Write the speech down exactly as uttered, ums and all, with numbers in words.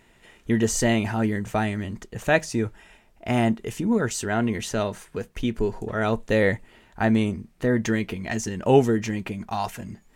You're just saying how your environment affects you. And if you are surrounding yourself with people who are out there, I mean, they're drinking, as in over drinking often.